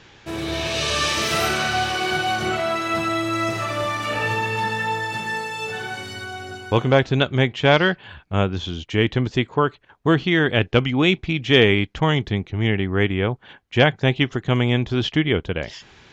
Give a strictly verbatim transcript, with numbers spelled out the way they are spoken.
Welcome back to Nutmeg Chatter. Uh, this is J. Timothy Quirk. We're here at W A P J Torrington Community Radio. Jack, thank you for coming into the studio today.